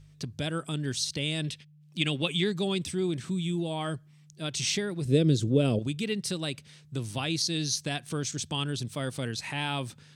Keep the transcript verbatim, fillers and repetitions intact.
to better understand, you know, what you're going through and who you are, uh, to share it with them as well. We get into like the vices that first responders and firefighters have,